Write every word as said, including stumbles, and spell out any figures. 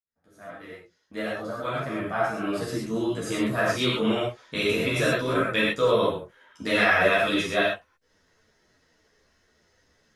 O sea, de, de las cosas buenas que me pasan. No sé si tú te sientes así o cómo, eh, qué piensas tú respecto de la, de la felicidad.